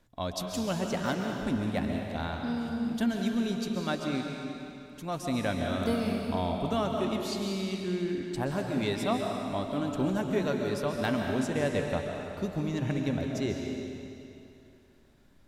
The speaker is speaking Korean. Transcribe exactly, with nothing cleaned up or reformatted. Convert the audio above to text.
어, 집중을 하지 않고 있는 게 아닐까. 음. 저는 이분이 지금 아직 중학생이라면 네. 어, 고등학교 입시를 잘 하기 위해서 어, 또는 좋은 학교에 가기 위해서 나는 무엇을 해야 될까? 그 고민을 하는 게 맞지.